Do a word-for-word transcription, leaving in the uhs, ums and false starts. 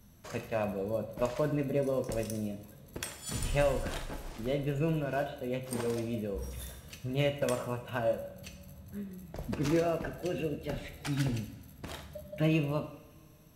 Хотя бы, вот. Походный брелок возьми. Чел, я безумно рад, что я тебя увидел. Мне этого хватает. Бля, какой же у тебя скин. Да его...